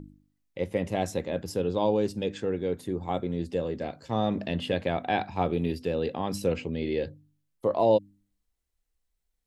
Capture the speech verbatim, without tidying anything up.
A fantastic episode as always. Make sure to go to hobby news daily dot com and check out at Hobby News Daily on social media for all